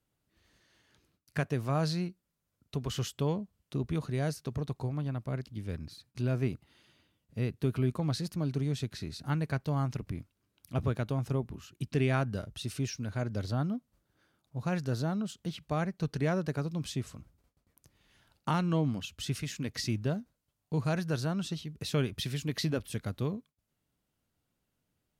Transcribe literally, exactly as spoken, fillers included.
κατεβάζει το ποσοστό το οποίο χρειάζεται το πρώτο κόμμα για να πάρει την κυβέρνηση. Δηλαδή, ε, το εκλογικό μας σύστημα λειτουργεί ως εξής. Αν εκατό άνθρωποι, από εκατό ανθρώπους, οι τριάντα ψηφίσουν Χάρη Νταρζάνο, ο Χάρης Νταρζάνος έχει πάρει το τριάντα τοις εκατό των ψήφων. Αν όμως ψηφίσουν εξήντα, ο Χάρης Νταρζάνος έχει. Sorry, ψηφίσουν εξήντα από τους εκατό,